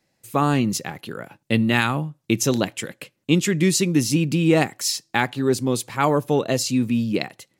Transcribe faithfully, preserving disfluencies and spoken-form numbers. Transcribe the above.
finds Acura. And now it's electric. Introducing the Z D X, Acura's most powerful S U V yet.